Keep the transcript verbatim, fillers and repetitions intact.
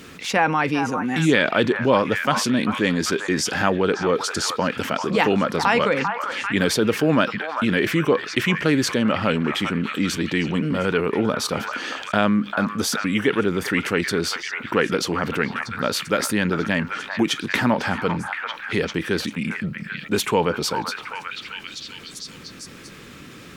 share my views on this. Yeah, I do. Well, the fascinating thing is is how well it works despite the fact that the yeah, format doesn't I work. Agree. You know, so the format, you know, if you got if you play this game at home, which you can easily do, Wink Murder, all that stuff, um, and the, you get rid of the three traitors, great, let's all have a drink. That's that's the end of the game, which cannot happen here because there's twelve episodes.